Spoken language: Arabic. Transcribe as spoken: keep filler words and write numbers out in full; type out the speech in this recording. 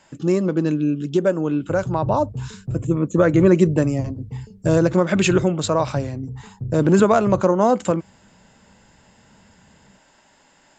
الاثنين ما بين الجبن والفراخ مع بعض، فتبقى جميله جدا يعني. آه، لكن ما بحبش اللحوم بصراحه يعني. آه، بالنسبه بقى للمكرونات،